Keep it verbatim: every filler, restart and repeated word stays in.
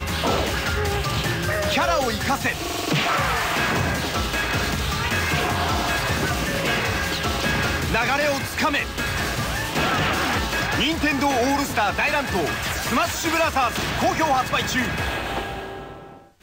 キャラを生かせ。流れをつかめ。任天堂オールスター大乱闘スマッシュブラザーズ好評発売中。